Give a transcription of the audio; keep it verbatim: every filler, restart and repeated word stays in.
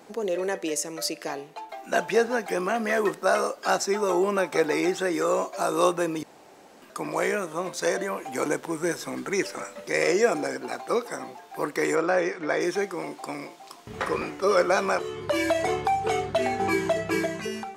Poner una pieza musical. La pieza que más me ha gustado ha sido una que le hice yo a dos de mis... Como ellos son serios, yo le puse sonrisa, que ellos la, la tocan, porque yo la, la hice con, con, con todo el alma.